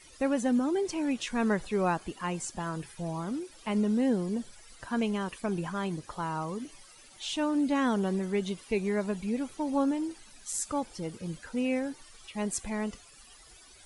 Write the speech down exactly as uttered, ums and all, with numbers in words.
There was a momentary tremor throughout the ice-bound form, and the moon, coming out from behind the cloud, shone down on the rigid figure of a beautiful woman, sculpted in clear, transparent